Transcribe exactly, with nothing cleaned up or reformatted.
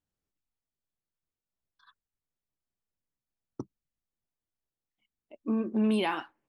M- Mira.